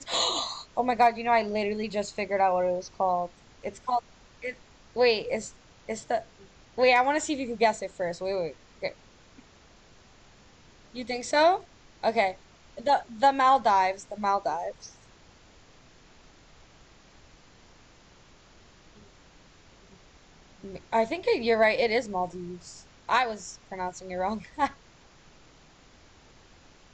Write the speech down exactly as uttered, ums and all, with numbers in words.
Oh my god, you know I literally just figured out what it was called. It's called it wait, it's it's the wait, I wanna see if you can guess it first. Wait, wait. Okay. You think so? Okay. The the Maldives, the Maldives. I think you're right, it is Maldives. I was pronouncing it wrong.